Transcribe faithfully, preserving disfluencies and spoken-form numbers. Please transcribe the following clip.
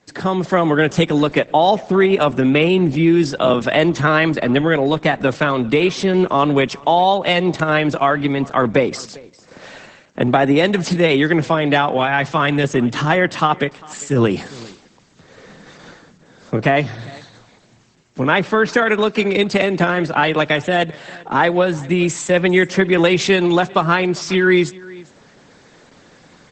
come from. We're going to take a look at all three of the main views of end times, and then we're going to look at the foundation on which all end times arguments are based. And by the end of today, you're going to find out why I find this entire topic silly. Okay? When I first started looking into end times, I, like I said, I was the seven-year tribulation, Left Behind series